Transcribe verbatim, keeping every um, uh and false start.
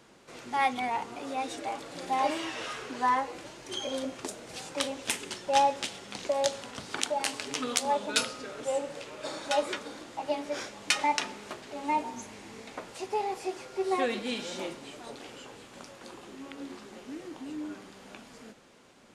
Ладно, я считаю. Раз, два, три, четыре, пять, шесть, семь, восемь, девять, десять, одиннадцать, двенадцать, тринадцать, четырнадцать, пятнадцать. Все, иди ищи.